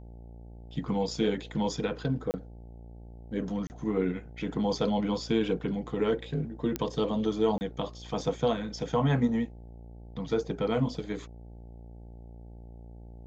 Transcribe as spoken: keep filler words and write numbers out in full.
qui commençait, qui commençait l'après-midi, quoi. Mais bon, du coup, euh, j'ai commencé à m'ambiancer, j'ai appelé mon coloc. Du coup, il est parti à vingt-deux heures, on est parti. Enfin, ça, fer... ça fermait à minuit. Donc ça, c'était pas mal, on s'est fait fou.